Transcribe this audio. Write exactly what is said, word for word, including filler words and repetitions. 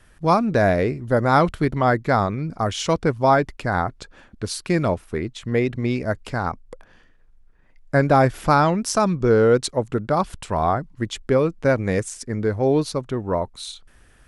One day, when out with my gun, I shot a white cat, the skin of which made me a cap. And I found some birds of the dove tribe which built their nests in the holes of the rocks.